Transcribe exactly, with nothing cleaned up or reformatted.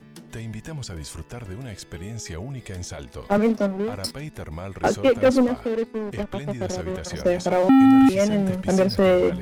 Te invitamos a disfrutar de una experiencia única en Salto. Arapey Termal Resort and Spa. Espléndidas habitaciones, energizantes piscinas naturales.